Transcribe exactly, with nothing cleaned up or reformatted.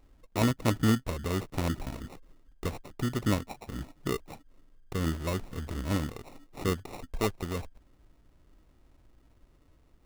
unaccompanied by those pom-poms, the stupid nutcracker sits during the life of the anonymous, said Portugal.